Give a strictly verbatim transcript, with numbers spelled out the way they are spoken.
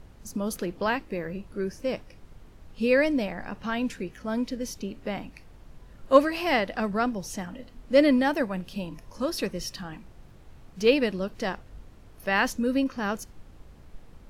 mostly blackberry, grew thick. Here and there a pine tree clung to the steep bank. Overhead a rumble sounded. Then another one came, closer this time. David looked up. Fast-moving clouds